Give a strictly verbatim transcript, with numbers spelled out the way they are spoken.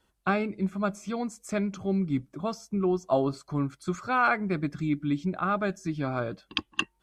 Ein Informationszentrum gibt kostenlos Auskunft zu Fragen der betrieblichen Arbeitssicherheit.